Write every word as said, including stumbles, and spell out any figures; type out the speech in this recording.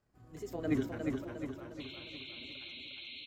This is for the middle.